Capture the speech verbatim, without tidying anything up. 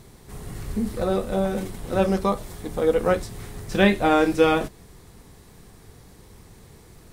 uh, eleven o'clock, if I got it right, today, and uh,